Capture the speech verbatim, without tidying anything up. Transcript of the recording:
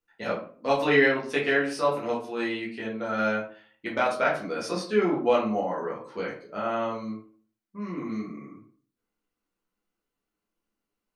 Yep. Hopefully you're able to take care of yourself, and hopefully you can uh, you can bounce back from this. Let's do one more real quick. Um, hmm.